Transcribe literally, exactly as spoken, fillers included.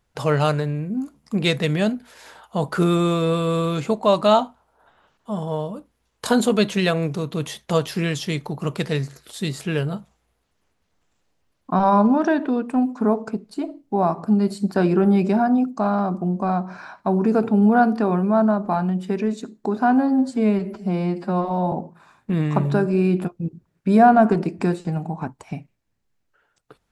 덜 하는 게 되면 어, 그 효과가 어, 탄소 배출량도 또 주- 더 줄일 수 있고 그렇게 될 수 있으려나? 아무래도 좀 그렇겠지? 와, 근데 진짜 이런 얘기 하니까 뭔가 아, 우리가 동물한테 얼마나 많은 죄를 짓고 사는지에 대해서 음, 갑자기 좀 미안하게 느껴지는 것 같아.